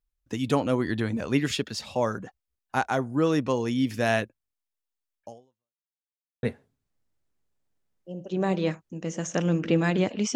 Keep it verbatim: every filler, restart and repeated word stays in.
that you don't know what you're doing, that leadership is hard. I, I really believe that all En primaria, empecé a hacerlo en primaria. Lo hice